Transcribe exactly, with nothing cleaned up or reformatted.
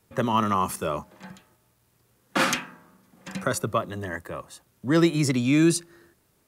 them on and off though. Press the button and there it goes. Really easy to use.